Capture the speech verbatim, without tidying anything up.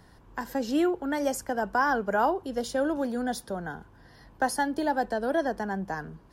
Afegiu una llesca de pa al brou i deixeu-lo bullir una estona, passant-hi la batedora de tant en tant.